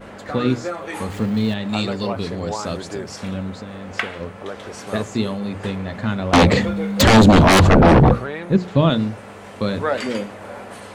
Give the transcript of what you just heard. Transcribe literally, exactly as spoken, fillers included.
place, but for me, I need I like a little bit more substance. You know what I'm saying? So like that's the only thing that kind of like turns me off. It's fun, but right.